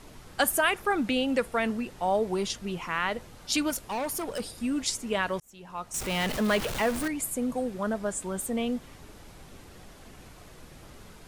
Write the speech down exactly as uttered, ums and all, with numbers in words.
Aside from being the friend we all wish we had, she was also a huge Seattle Seahawks fan, and like every single one of us listening,